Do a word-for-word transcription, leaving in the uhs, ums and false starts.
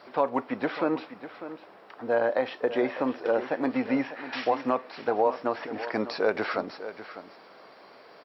thought would be different. The adjacent uh, segment disease was not, there was no significant uh, difference.